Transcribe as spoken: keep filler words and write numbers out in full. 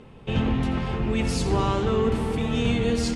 We've swallowed fears.